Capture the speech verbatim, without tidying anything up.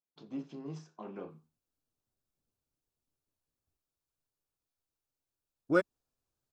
qui définissent un homme. Ouais.